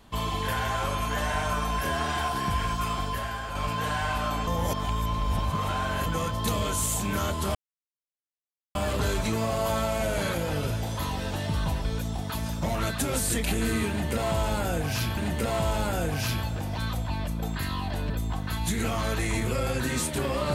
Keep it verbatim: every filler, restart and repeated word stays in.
On a tous écrit une page, une page du grand livre d'histoire.